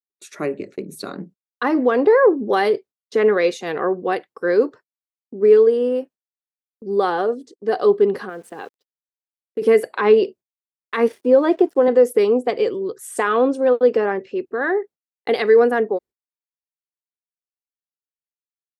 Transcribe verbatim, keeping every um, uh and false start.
to try to get things done. I wonder what generation or what group really loved the open concept, because I I feel like it's one of those things that it sounds really good on paper and everyone's on board.